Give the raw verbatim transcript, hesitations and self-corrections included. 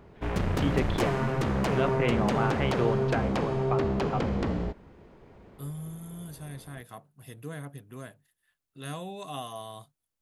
ที่จะเขียนเนื้อเพลงออกมาให้โดนใจคนฟังครับเออใช่ใช่ครับเห็นด้วยครับเห็นด้วยแล้วเอ่อ